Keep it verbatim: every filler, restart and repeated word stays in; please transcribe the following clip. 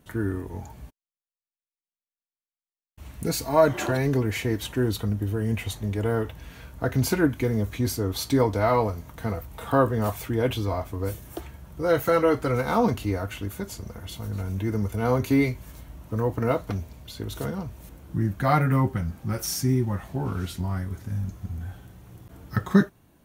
screw. This odd triangular shaped screw is going to be very interesting to get out. I considered getting a piece of steel dowel and kind of carving off three edges off of it. But then I found out that an Allen key actually fits in there. So I'm going to undo them with an Allen key. I'm going to open it up and see what's going on. We've got it open. Let's see what horrors lie within. A quick